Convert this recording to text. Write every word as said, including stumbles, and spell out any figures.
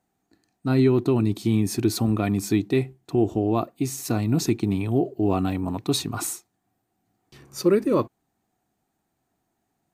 内容等に起因する損害について当方は一切の責任を負わないものとします。それでは